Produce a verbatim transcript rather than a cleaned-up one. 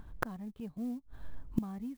કારણ કે હું મારી